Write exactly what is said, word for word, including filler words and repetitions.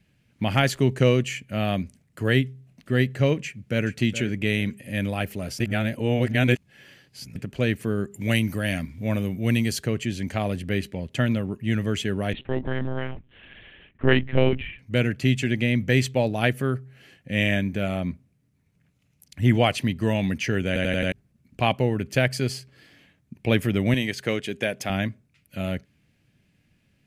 My high school coach, um, great, great coach, better teacher of the game and life lesson. Oh, got to play for Wayne Graham, one of the winningest coaches in college baseball. Turned the University of Rice program around. Great coach, better teacher of the game, baseball lifer, and um, he watched me grow and mature. That, that, that pop over to Texas, play for the winningest coach at that time. Uh,